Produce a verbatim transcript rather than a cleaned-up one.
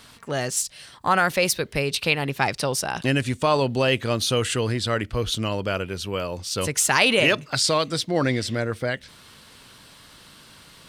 list on our Facebook page, K ninety-five Tulsa. And if you follow Blake on social, he's already posting all about it as well. So it's exciting. Yep, I saw it this morning, as a matter of fact.